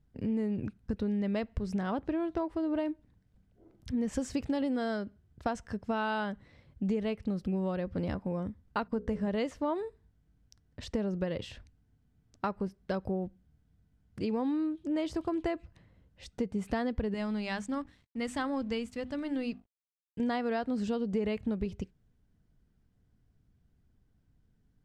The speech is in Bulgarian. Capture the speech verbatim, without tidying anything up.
не, като не ме познават, примерно толкова добре, не са свикнали на това с каква директност говоря понякога. Ако те харесвам, ще разбереш. Ако, ако имам нещо към теб, ще ти стане пределно ясно. Не само от действията ми, но и най-вероятно, защото директно бих ти